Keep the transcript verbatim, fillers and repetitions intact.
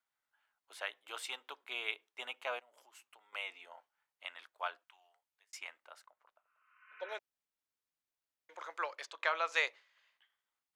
O sea, yo siento que tiene que haber un justo medio en el cual tú te sientas confortable. Por ejemplo, esto que hablas de